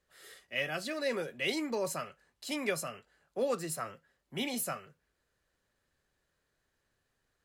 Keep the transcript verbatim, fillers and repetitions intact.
えー、ラジオネーム、レインボーさん、金魚さん、王子さん、ミミさん、